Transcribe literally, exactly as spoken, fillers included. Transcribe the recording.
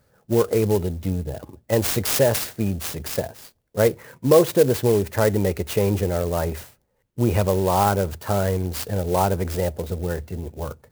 we're able to do them. And success feeds success, right? Most of us, when we've tried to make a change in our life, we have a lot of times and a lot of examples of where it didn't work.